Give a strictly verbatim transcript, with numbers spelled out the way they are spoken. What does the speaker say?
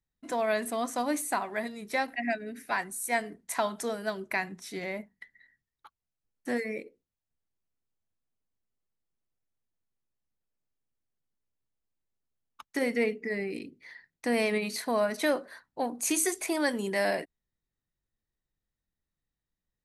多人，什么时候会少人，你就要跟他们反向操作的那种感觉。对，对对对对，没错。就我其实听了你的